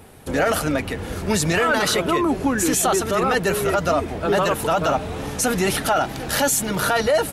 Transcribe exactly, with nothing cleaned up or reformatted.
زمير نخدمك ونزمير انا شاكي سي صا صافي ما درت غضرب ما درت غضرب صافي ديالك قرا خاص نمخالف